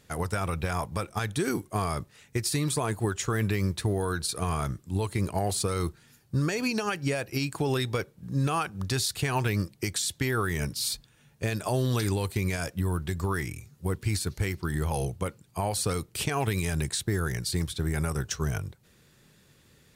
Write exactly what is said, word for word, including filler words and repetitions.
Without a doubt. But I do, uh, it seems like we're trending towards um, looking also, maybe not yet equally, but not discounting experience and only looking at your degree, what piece of paper you hold, but also counting in experience seems to be another trend.